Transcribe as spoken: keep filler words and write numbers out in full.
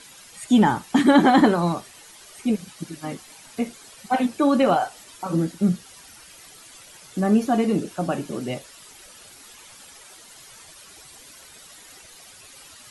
好きな、あの、好きな人じゃない。え、バリ島では、あ、ごめんなさい。うん。何されるんですか、バリ島で。